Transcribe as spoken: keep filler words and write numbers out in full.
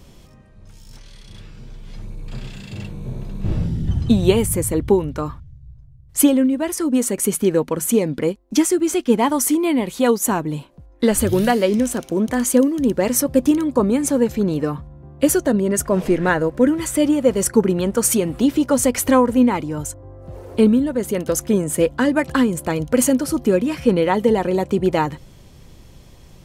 Y ese es el punto. Si el universo hubiese existido por siempre, ya se hubiese quedado sin energía usable. La segunda ley nos apunta hacia un universo que tiene un comienzo definido. Eso también es confirmado por una serie de descubrimientos científicos extraordinarios. En mil novecientos quince, Albert Einstein presentó su teoría general de la relatividad.